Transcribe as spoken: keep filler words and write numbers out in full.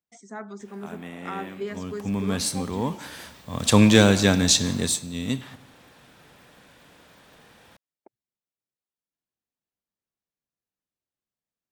아멘. 오늘 본문 말씀으로 정죄하지 않으시는 예수님.